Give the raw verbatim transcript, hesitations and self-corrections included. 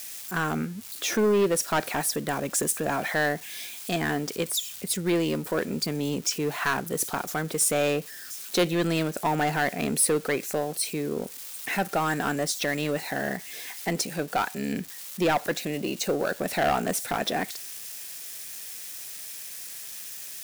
Um, truly, this podcast would not exist without her. And it's it's really important to me to have this platform to say, genuinely and with all my heart, I am so grateful to have gone on this journey with her and to have gotten the opportunity to work with her on this project.